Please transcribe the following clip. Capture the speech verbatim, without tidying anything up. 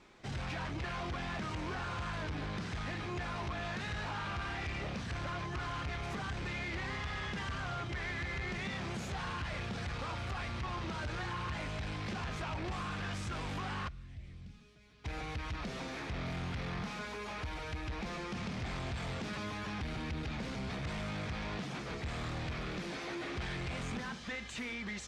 Got nowhere to run and nowhere to hide. I'm running from the enemy inside. I'll fight for my life, cause I wanna survive. It's not the T V